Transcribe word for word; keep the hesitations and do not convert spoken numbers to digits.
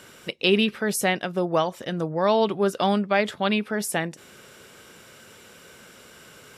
eighty percent of the wealth in the world was owned by twenty percent